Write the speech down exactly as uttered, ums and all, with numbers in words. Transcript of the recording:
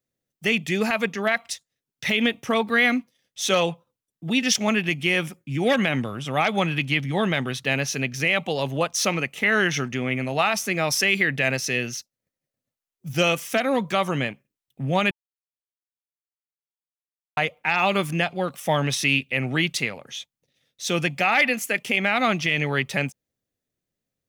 They do have a direct payment program. So we just wanted to give your members, or I wanted to give your members, Dennis, an example of what some of the carriers are doing. And the last thing I'll say here, Dennis, is the federal government wanted to buy out of network pharmacy and retailers. So the guidance that came out on January tenth